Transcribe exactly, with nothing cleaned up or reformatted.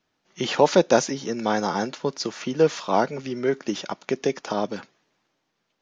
Ich hoffe, dass ich in meiner Antwort so viele Fragen wie möglich abgedeckt habe.